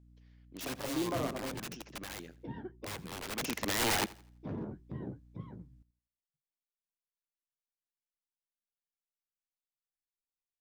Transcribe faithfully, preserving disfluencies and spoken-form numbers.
مش هنخليه بره الواجبات الاجتماعيه. الواجبات الاجتماعيه يعني